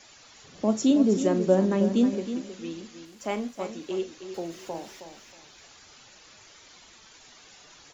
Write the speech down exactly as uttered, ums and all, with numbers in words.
fourteen December nineteen fifty-three, ten forty-eight oh four.